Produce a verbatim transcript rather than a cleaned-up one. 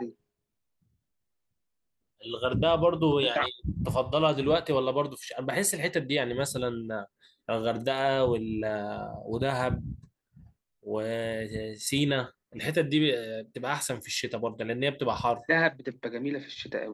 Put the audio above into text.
الغردقه برضو انت يعني تفضلها دلوقتي ولا برضو في ش... أنا بحس الحتت دي يعني مثلا الغردقه وال... ودهب وسينا، الحتت دي بتبقى احسن في الشتاء برضه لان هي بتبقى حر. دهب بتبقى جميله في الشتاء.